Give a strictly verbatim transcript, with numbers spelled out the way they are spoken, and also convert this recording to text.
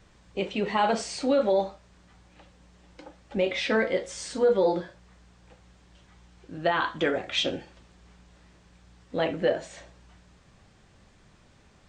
If you have a swivel, make sure it's swiveled that direction, like this.